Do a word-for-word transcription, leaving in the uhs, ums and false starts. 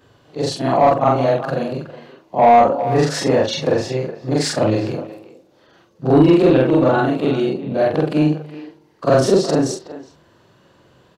इसमें और पानी ऐड करेंगे और विस्क से अच्छी तरह से मिक्स कर लेंगे। बूंदी के लड्डू बनाने के लिए बैटर की कंसिस्टेंसी